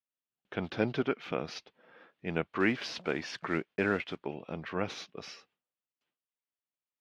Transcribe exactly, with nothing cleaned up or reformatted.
Contented at first, in a brief space grew irritable and restless.